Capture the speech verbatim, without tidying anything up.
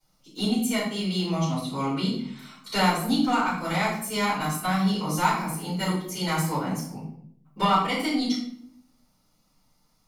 iniciatívy Možnosť voľby, ktorá vznikla ako reakcia na snahy o zákaz interrupcií na Slovensku. Bola predsedníčkou